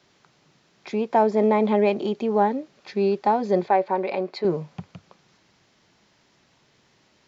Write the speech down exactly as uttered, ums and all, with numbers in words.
three thousand nine hundred eighty one, three thousand five hundred two.